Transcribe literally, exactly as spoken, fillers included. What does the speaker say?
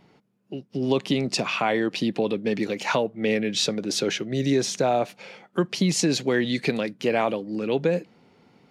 looking to hire people to maybe like help manage some of the social media stuff, or pieces where you can like get out a little bit